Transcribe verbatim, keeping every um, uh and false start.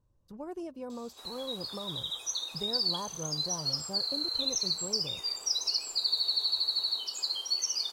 It's worthy of your most brilliant moments. Their lab-grown diamonds are independently graded